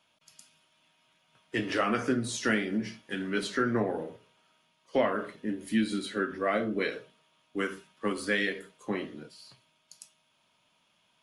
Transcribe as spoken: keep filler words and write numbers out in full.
In Jonathan Strange and Mister Norrell, Clark infuses her dry wit with prosaic quaintness.